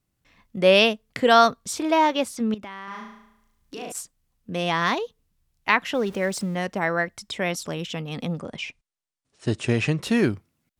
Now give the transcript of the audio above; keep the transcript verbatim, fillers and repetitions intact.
네, 그럼 실례하겠습니다. Yes. May I? Actually, there's no direct translation in English. Situation two.